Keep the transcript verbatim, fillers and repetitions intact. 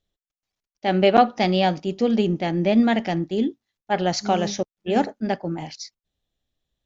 També va obtenir el títol d'intendent mercantil per l'Escola Superior de Comerç.